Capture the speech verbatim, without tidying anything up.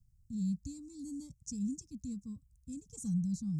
A T എമ്മിൽ നിന്ന് change കിട്ടിയപ്പോ എനിക്ക് സന്തോഷമായി.